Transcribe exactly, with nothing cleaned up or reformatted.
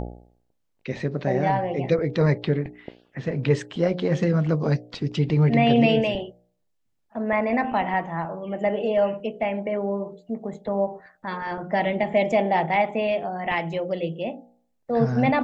कैसे पता यार, पंजाब है क्या? एकदम एकदम एक्यूरेट। ऐसे गेस किया है कि ऐसे मतलब चीटिंग वीटिंग कर नहीं ली नहीं ऐसे? नहीं। अब मैंने ना पढ़ा था वो, मतलब ए, एक टाइम पे वो कुछ तो करंट अफेयर चल रहा था ऐसे अ, राज्यों को लेके। तो उसमें हाँ। ना